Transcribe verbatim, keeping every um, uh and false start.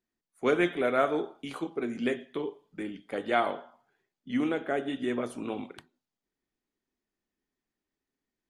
Fue declarado hijo predilecto del Callao y una calle lleva su nombre.